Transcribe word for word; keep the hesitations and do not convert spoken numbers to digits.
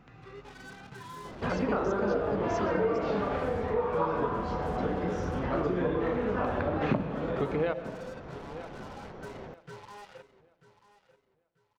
Скажи, скажи, Guck her.